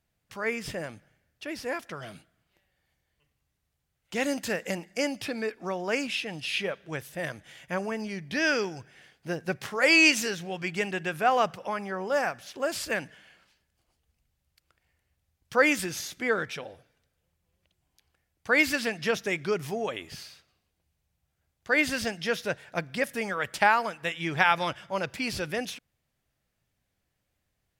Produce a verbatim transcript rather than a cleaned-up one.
Praise him. Chase after him. Get into an intimate relationship with him. And when you do, the, the praises will begin to develop on your lips. Listen, praise is spiritual. Praise isn't just a good voice. Praise isn't just a, a gifting or a talent that you have on, on a piece of instrument.